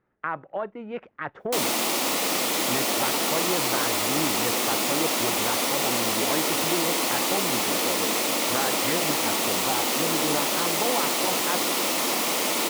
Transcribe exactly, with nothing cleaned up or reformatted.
ابعاد یک اتم، نسبت‌های وزنی، نسبت‌های قدرت‌ها و نیروهایی که توی یک اتم وجود داره و جرم اتم و نمی‌دونم انواع و اقسام هست